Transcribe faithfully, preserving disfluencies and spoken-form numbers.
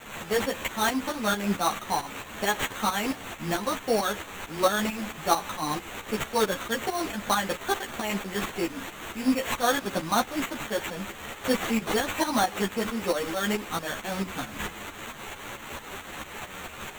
Visit time for learning dot com. That's time, number four, learning dot com to explore the curriculum and find the perfect plan for your students. You can get started with a monthly subscription to see just how much your kids enjoy learning on their own terms.